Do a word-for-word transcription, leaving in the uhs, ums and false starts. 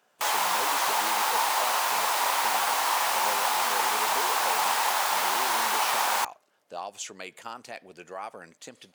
The officer made contact with the driver and attempted